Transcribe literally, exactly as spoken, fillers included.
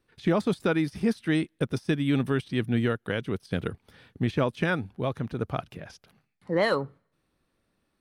She also studies history at the City University of New York Graduate Center. Michelle Chen, welcome to the podcast. Hello.